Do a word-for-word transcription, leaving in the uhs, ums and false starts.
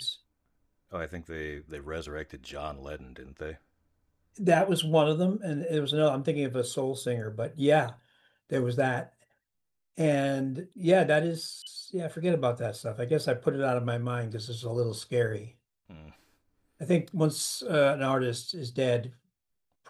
Oh, I think they, they resurrected John Lennon, didn't they? That was one of them. And it was another, I'm thinking of a soul singer, but yeah, there was that. And yeah, that is, yeah, forget about that stuff. I guess I put it out of my mind because it's a little scary. Hmm. I think once uh, an artist is dead,